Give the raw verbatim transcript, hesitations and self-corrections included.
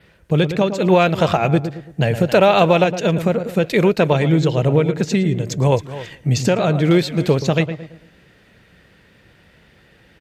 ፖለቲካው ጽልዋን ከዓብት ናይ ፈጠራ አባላት ጨንፈር ፈጢሩ ተባሂሉ ዝቀረበሉ ክሲ ነጽጎ ሚስተር አንድሪውስ በተወሳኺ